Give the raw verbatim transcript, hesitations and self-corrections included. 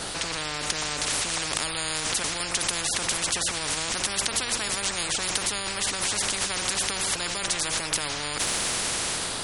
które te filmy, ale co łączy, to jest oczywiście słowo. Natomiast to, co jest najważniejsze i to, co myślę wszystkich artystów najbardziej zachęcało,